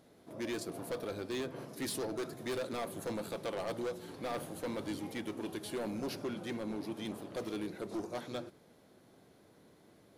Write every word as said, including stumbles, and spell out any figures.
كبير ياسر في الفترة هذه، في صعوبات كبيرة، نعرفوا فما خطر عدوى، نعرفوا فما دي زوتي دو بروتكسيون مش كل ديما موجودين في القدر اللي نحبوه احنا.